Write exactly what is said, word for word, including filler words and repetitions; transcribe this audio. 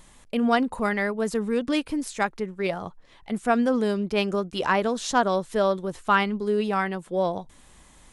In one corner was a rudely constructed reel, and from the loom dangled the idle shuttle filled with fine blue yarn of wool.